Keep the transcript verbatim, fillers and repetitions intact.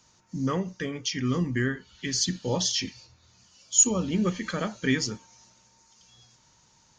Não tente lamber esse poste? Sua língua ficará presa.